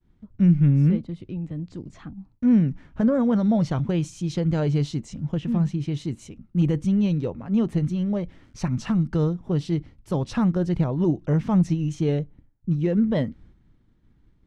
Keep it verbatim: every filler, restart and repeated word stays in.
嗯哼，所以就去应征驻唱。嗯，很多人为了梦想会牺牲掉一些事情，或是放弃一些事情。嗯、你的经验有吗？你有曾经因为想唱歌，或者是走唱歌这条路而放弃一些你原本